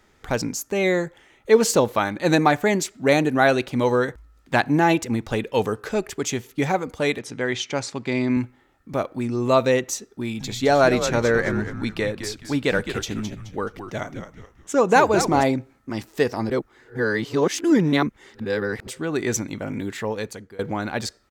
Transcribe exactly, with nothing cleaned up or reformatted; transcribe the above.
presents there. It was still fun. And then my friends Rand and Riley came over that night and we played Overcooked, which if you haven't played, it's a very stressful game, but we love it. We just, just yell, yell at each, each other, other and, and we get we get, we get our, get kitchen, our kitchen work, work done. done. So that so was that my was... my fifth on the It really isn't even a neutral. It's a good one. I just